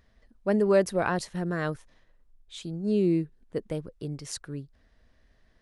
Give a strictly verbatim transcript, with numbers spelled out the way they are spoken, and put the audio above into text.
When the words were out of her mouth, she knew that they were indiscreet.